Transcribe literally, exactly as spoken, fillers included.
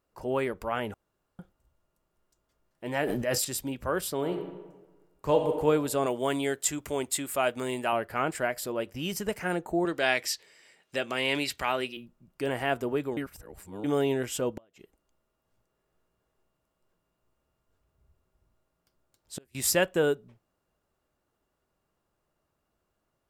Coy or Brian. And that that's just me personally. Colt McCoy was on a one-year, two point two five million dollars contract. So, like, these are the kind of quarterbacks that Miami's probably going to have the wiggle room from a million or so budget. So, if you set the